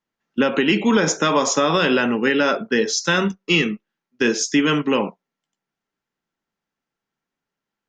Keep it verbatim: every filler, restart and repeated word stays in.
La película está basada en la novela The Stand-In de Steven Blum.